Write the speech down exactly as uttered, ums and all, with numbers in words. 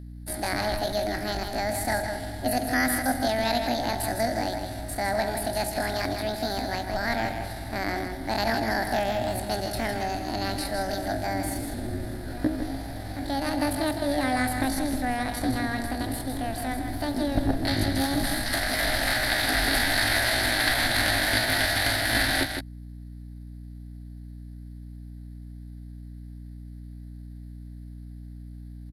I figures behind it goes. So is it possible? Theoretically, absolutely. So I wouldn't suggest going out and drinking it like water. Um, but I don't know if there has been determined an actual lethal dose. Okay, that, that's going to be our last question. We're actually now on to the next speaker. So thank you, thank you, James.